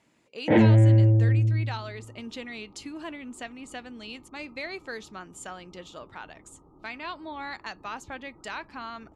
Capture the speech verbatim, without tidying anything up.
eight thousand thirty-three dollars and generated two hundred seventy-seven leads my very first month selling digital products. Find out more at boss project dot com